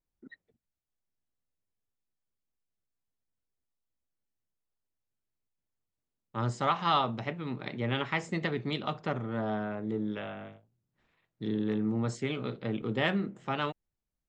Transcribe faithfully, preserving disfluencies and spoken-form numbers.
انا الصراحه بحب، يعني انا حاسس ان انت بتميل اكتر آه، لل للممثلين القدام، فانا